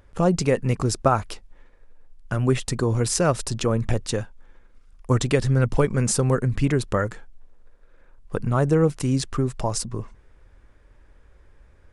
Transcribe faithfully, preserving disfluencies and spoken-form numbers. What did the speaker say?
tried to get Nicholas back and wished to go herself to join Petya, or to get him an appointment somewhere in Petersburg. But neither of these proved possible.